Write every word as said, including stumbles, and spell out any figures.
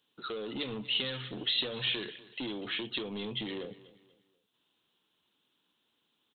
和应天府乡试第五十九名举人。